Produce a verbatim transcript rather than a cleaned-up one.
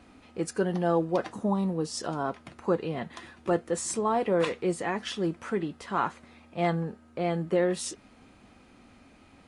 it's going to know what coin was uh, put in. But the slider is actually pretty tough, and and there's